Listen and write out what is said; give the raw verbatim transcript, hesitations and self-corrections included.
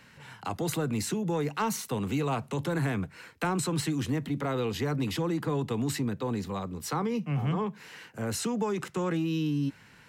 A posledný súboj Aston Villa Tottenham. Tam som si už nepripravil žiadnych žolíkov, to musíme Tony zvládnuť sami. Uh-huh. Áno. Súboj, ktorý